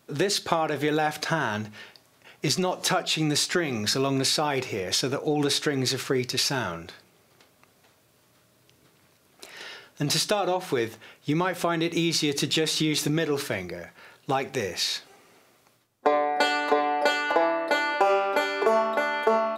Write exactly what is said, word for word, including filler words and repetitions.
this part of your left hand is not touching the strings along the side here, so that all the strings are free to sound. And to start off with, you might find it easier to just use the middle finger, like this.